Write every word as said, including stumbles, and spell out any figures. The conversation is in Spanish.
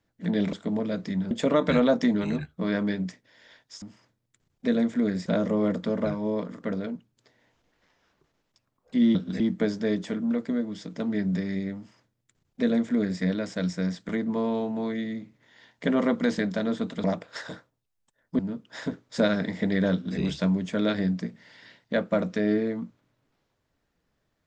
en el rap como latino. Mucho rapero latino, ¿no? Mira, Obviamente. De la influencia de Roberto Rabo, perdón. Y, y pues de hecho lo que me gusta también de, de la influencia de la salsa es ritmo muy que nos representa a nosotros rap, ¿no? O sea, en general, le sí, gusta mucho a la gente. Y aparte,